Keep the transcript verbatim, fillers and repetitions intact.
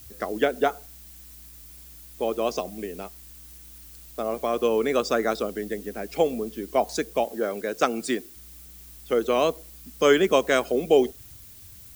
九一一過咗十五年啦，但我發覺到呢個世界上邊仍然係充滿住各式各樣嘅爭戰。除咗對呢個嘅恐怖